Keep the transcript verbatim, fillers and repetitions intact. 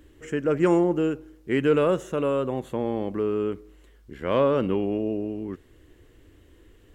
J'ai de la viande et de la salade ensemble. Jeannot.